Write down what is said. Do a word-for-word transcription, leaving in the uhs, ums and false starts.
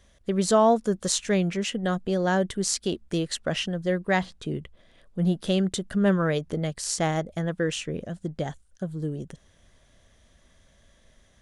They resolved that the stranger should not be allowed to escape the expression of their gratitude when he came to commemorate the next sad anniversary of the death of Louis the